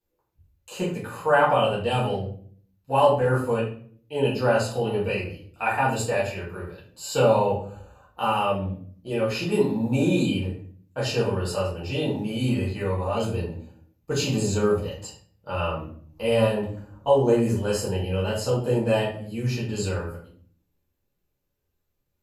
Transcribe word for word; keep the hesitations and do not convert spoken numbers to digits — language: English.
kick the crap out of the devil while barefoot in a dress holding a baby. I have the statue to prove it. So, um, you know, she didn't need a chivalrous husband. She didn't need a hero of a husband, but she deserved it. Um, and all ladies listening, you know, that's something that you should deserve.